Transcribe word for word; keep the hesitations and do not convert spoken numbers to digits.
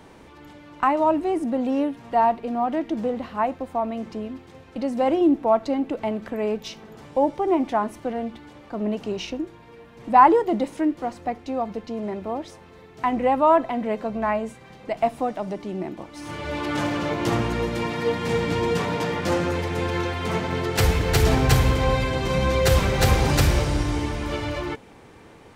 I've always believed that in order to build a high-performing team, it is very important to encourage open and transparent communication, value the different perspective of the team members, and reward and recognize the effort of the team members.